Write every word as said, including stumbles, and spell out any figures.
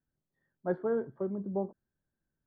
Mas foi, foi muito bom